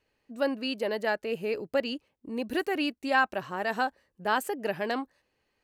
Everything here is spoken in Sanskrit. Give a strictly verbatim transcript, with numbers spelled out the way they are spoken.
द्वन्द्वि जनजातेः उपरि निभृतरीत्या प्रहारः, दासग्रहणं